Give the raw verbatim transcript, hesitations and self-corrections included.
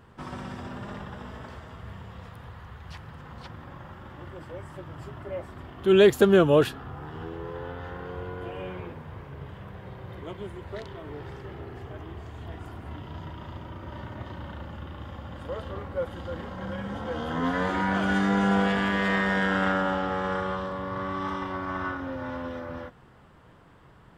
Du legst mir am Arsch.